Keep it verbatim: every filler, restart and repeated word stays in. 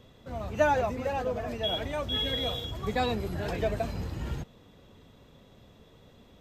इधर आ जाओ, इधर आ जाओ मैडम, इधर आ जाओ, बिठा देंगे बेटा।